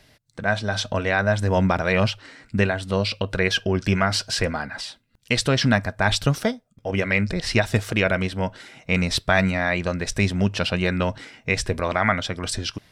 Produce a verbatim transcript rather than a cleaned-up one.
tras las oleadas de bombardeos de las dos o tres últimas semanas. Esto es una catástrofe. Obviamente, si hace frío ahora mismo en España y donde estéis muchos oyendo este programa, no sé que lo estéis